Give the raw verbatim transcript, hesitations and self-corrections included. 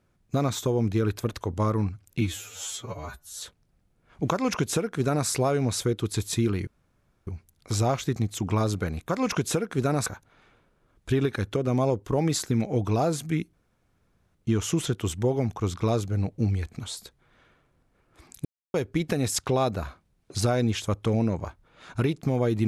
Danas s tobom dijeli tvrtko barun Isusovac. U katoličkoj crkvi danas slavimo svetu Ceciliju, zaštitnicu glazbenih. U katoličkoj crkvi danas prilika je to da malo promislimo o glazbi i o susretu s Bogom kroz glazbenu umjetnost. Glazba je pitanje sklada, zajedništva tonova, ritmova i dinamika.